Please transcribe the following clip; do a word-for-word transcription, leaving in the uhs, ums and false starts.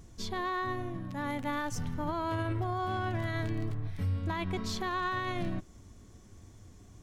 Child, I've asked for more, and like a child